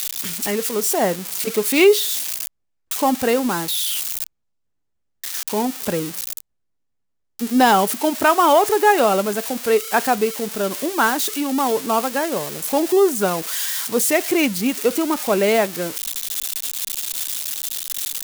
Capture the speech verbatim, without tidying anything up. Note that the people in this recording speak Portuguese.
Aí ele falou, sério, o que, que eu fiz? Comprei o macho. Comprei. Não, fui comprar uma outra gaiola, mas eu comprei, acabei comprando um macho e uma nova gaiola. Conclusão, você acredita, eu tenho uma colega